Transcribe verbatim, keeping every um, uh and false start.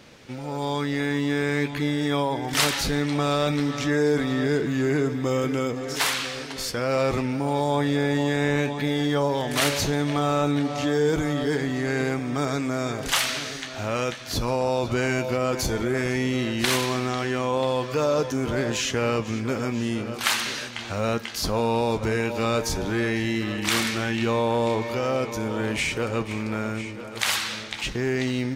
مایه قیامت من گریه من است، سرمایه قیامت من گریه من است. حتی به قطره ای و یا قدر شبنمی، حتی به قطره ای و یا قدر شبنمی. کی